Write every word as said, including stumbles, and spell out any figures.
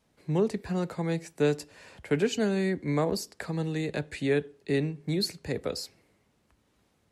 Multi-panel comics that traditionally most commonly appeared in newspapers.